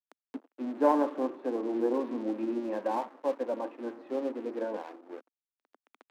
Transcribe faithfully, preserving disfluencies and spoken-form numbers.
In zona sorsero numerosi mulini ad acqua per la macinazione delle granaglie.